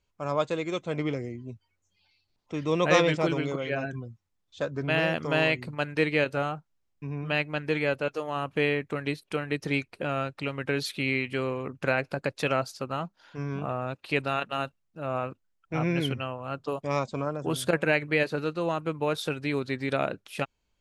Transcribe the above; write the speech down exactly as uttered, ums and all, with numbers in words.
और हवा चलेगी तो ठंड भी लगेगी। तो ये दोनों अरे काम एक साथ बिल्कुल होंगे बिल्कुल भाई रात यार। में, शायद दिन में मैं तो मैं एक वही। मंदिर गया था। हम्म। मैं एक मंदिर गया था तो वहाँ पे ट्वेंटी ट्वेंटी थ्री किलोमीटर्स की जो ट्रैक था, कच्चा रास्ता था। हम्म। अ, केदारनाथ, अ, आपने हम्म। सुना होगा तो। हाँ सुना ना, सुना। उसका ट्रैक भी ऐसा था, तो वहाँ पे बहुत सर्दी होती थी रात शाम